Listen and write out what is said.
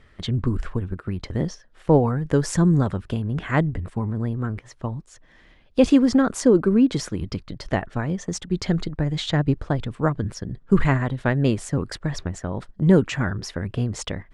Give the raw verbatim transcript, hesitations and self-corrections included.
Imagine Booth would have agreed to this, for, though some love of gaming had been formerly among his faults, yet he was not so egregiously addicted to that vice as to be tempted by the shabby plight of Robinson, who had, if I may so express myself, no charms for a gamester.